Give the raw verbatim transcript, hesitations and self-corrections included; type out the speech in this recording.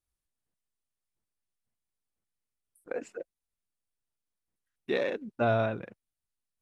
Puede ser. Bien, dale.